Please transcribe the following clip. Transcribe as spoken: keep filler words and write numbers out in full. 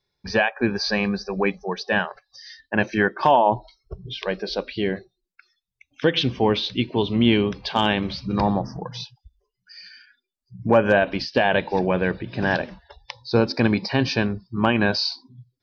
exactly the same as the weight force down. And if you recall, just write this up here, friction force equals mu times the normal force, whether that be static or whether it be kinetic. So that's going to be tension minus